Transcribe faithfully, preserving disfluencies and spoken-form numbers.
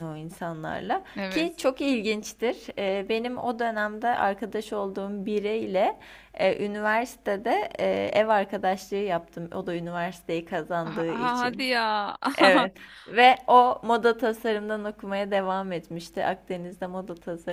o insanlarla. Evet. Ki çok ilginçtir. Ee, benim o dönemde arkadaş olduğum biriyle e, üniversitede e, ev arkadaşlığı yaptım. O da üniversiteyi kazandığı Aa, için. Hadi ya. Evet. Ve o moda tasarımdan okumaya devam etmişti. Akdeniz'de moda tasarım